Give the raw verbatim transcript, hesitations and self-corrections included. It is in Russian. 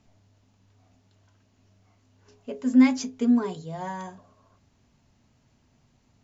это значит ты моя